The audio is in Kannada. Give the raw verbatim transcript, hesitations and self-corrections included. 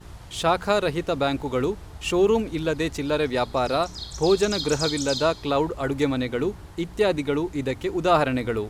ಶಾಖಾರಹಿತ ಬ್ಯಾಂಕುಗಳು, ಶೋರೂಂ ಇಲ್ಲದೆ ಚಿಲ್ಲರೆ ವ್ಯಾಪಾರ, ಭೋಜನ ಗೃಹವಿಲ್ಲದ ಕ್ಲೌಡ್ ಅಡುಗೆಮನೆಗಳು ಇತ್ಯಾದಿಗಳು ಇದಕ್ಕೆ ಉದಾಹರಣೆಗಳು.